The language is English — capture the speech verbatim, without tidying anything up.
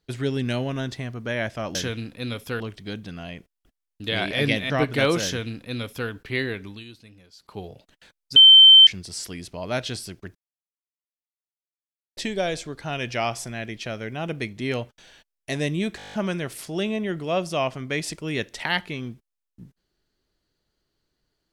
There's really no one on Tampa Bay. I thought like, in the third looked good tonight. Yeah, he, and, again, and Bogosian in the third period losing his cool. Bogosian's a sleazeball. That's just a two guys who were kind of jostling at each other. Not a big deal. And then you come in there flinging your gloves off and basically attacking